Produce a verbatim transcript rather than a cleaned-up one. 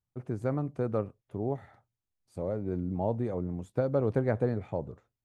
آلة الزمن تقدر تروح سواء للماضي او للمستقبل وترجع تاني للحاضر.